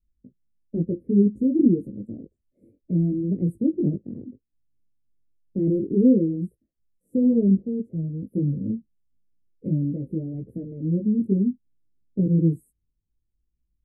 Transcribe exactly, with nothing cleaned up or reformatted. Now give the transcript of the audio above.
of the creativity as a result. And I spoke about that, that it is so important for me, and I feel like for many of you too, that it is